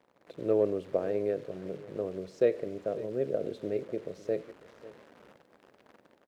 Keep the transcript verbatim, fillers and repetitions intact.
So no one was buying it, and no one was sick, and he thought, well, maybe I'll just make people sick.